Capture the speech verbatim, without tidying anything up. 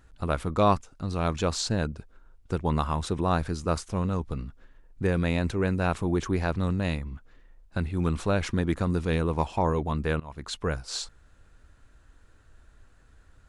And I forgot, as I have just said, that when the house of life is thus thrown open, there may enter in that for which we have no name, and human flesh may become the veil of a horror one dare not express.